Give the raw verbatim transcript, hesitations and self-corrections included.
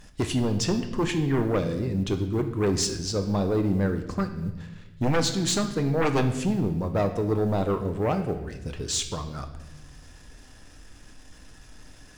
If you intend pushing your way into the good graces of my Lady Mary Clinton, you must do something more than fume about the little matter of rivalry that has sprung up.